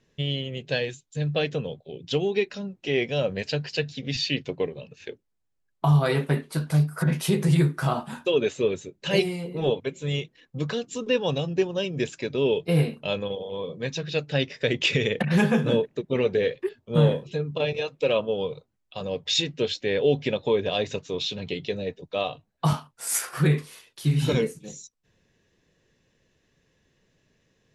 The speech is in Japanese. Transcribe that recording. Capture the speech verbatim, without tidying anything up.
に対す、先輩とのこう上下関係がめちゃくちゃ厳しいところなんですよ。ああ、やっぱりちょっと体育会系というか、そうです、そうです。体、もうえ別に部活でも何でもないんですけど、ー、えあの、めちゃくちゃ体育会系のところで、ー、はい、もう先輩に会ったらもう、あの、ピシッとして大きな声で挨拶をしなきゃいけないとか、あ、すごい厳しいですね。